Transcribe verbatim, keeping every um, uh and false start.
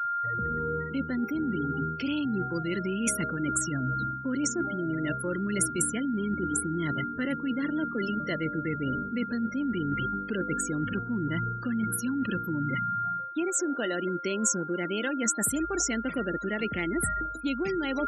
Pepanthen Baby cree en el poder de esa conexión. Por eso tiene una fórmula especialmente diseñada para cuidar la colita de tu bebé. Pepanthen Baby, protección profunda, conexión profunda. ¿Quieres un color intenso, duradero y hasta cien por ciento cobertura de canas? Llegó el nuevo